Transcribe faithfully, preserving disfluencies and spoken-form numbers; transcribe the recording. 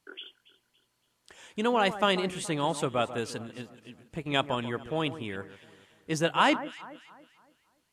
You know what I find interesting also about this, and, and picking up on your point here, is that I